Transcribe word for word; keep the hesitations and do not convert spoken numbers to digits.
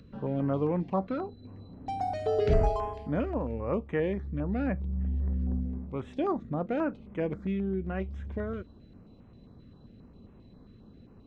Will another one pop out? No, okay, never mind. But still, not bad. Got a few nights for it.